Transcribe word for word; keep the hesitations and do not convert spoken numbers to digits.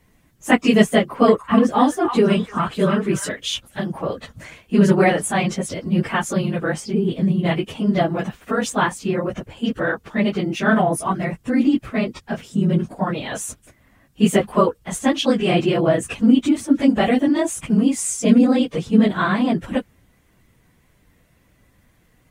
Saktiva said, quote, I was also doing ocular research, unquote. He was aware that scientists at Newcastle University in the United Kingdom were the first last year with a paper printed in journals on their three D print of human corneas. He said, quote, essentially the idea was, can we do something better than this? Can we simulate the human eye and put a